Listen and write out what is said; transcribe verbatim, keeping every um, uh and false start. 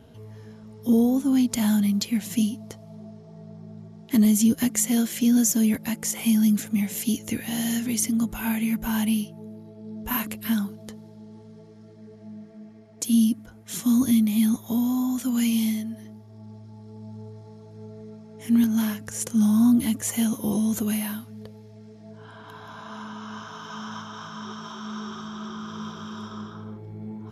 all the way down into your feet. And as you exhale, feel as though you're exhaling from your feet through every single part of your body, back out. Deep, full inhale all the way in. And relaxed, long exhale all the way out.